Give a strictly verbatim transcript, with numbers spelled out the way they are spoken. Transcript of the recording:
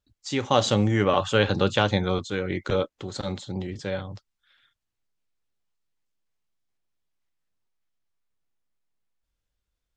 计划生育吧，所以很多家庭都只有一个独生子女这样的。